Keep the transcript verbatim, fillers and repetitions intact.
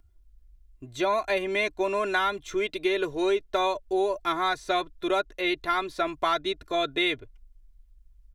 जँ एहिमे कोनो नाम छुटि गेल होय तऽ ओ अहाँसभ तुरत एहिठाम सम्पादित कऽ देब।